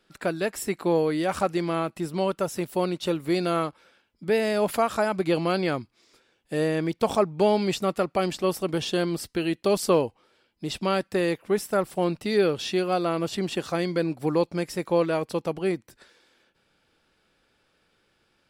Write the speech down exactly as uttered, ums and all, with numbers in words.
כלקסיקו יחד עם התזמורת הסימפונית של וינה בהופעה חיה בגרמניה. מתוך אלבום משנת אלפיים ושלוש עשרה בשם ספיריטוסו, נשמע את קריסטל פרונטיר, שיר על האנשים שחיים בין גבולות מקסיקו לארצות הברית.